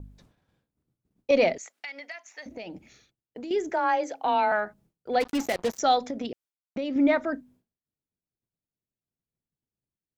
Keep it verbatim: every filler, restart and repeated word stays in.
It is. And that's the thing. These guys are, like you said, the salt of the earth. They've never